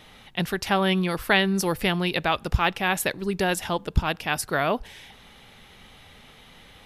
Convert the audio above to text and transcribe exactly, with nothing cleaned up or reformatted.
and for telling your friends or family about the podcast. That really does help the podcast grow.